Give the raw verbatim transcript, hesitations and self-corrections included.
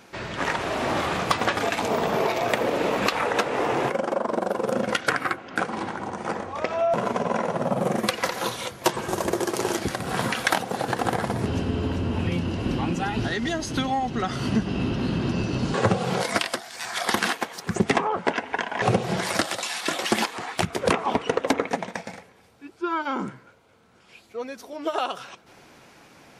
Elle est bien cette rampe là. Putain, j'en ai trop marre.